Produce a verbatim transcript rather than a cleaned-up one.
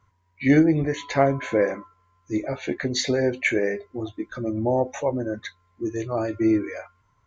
During this timeframe, the African slave trade was becoming more prominent within Liberia.